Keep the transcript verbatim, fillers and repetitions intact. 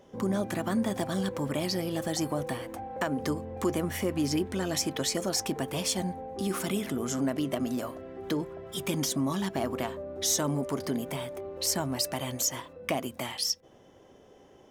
una altra banda davant la pobresa i la desigualtat. Amb tu podem fer visible la situació dels qui pateixen i oferir-los una vida millor. Tu hi tens molt a veure. Som oportunitat. Som esperança. Càritas.